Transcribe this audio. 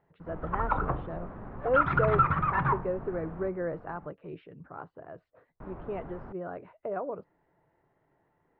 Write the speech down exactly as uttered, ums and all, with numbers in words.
which is at the national show, those goats have to go through a rigorous application process. You can't just be like, hey, I want to